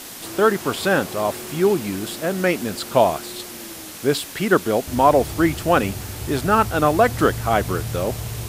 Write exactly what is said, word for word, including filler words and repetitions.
thirty percent off fuel use and maintenance costs. This Peterbilt Model three twenty is not an electric hybrid though.